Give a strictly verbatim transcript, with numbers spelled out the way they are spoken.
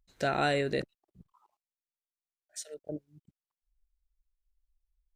città e ho detto assolutamente.